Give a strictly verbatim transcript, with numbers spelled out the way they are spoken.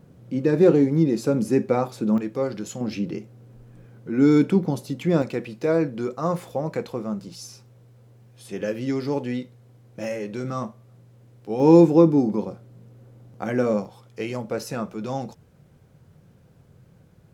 Il avait réuni les sommes éparses dans les poches de son gilet. Le tout constituait un capital de un franc quatre-vingt-dix. C'est la vie aujourd'hui, mais demain, pauvre bougre. Alors, ayant passé un peu d'encre,